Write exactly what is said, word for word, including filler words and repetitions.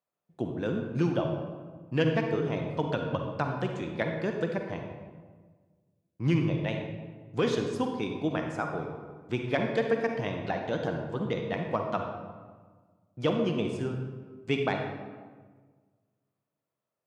cùng lớn, lưu động, nên các cửa hàng không cần bận tâm tới chuyện gắn kết với khách hàng. Nhưng ngày nay, với sự xuất hiện của mạng xã hội, việc gắn kết với khách hàng lại trở thành vấn đề đáng quan tâm. Giống như ngày xưa, việc bạn